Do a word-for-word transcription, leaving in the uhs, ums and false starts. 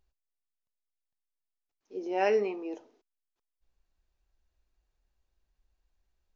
идеальный мир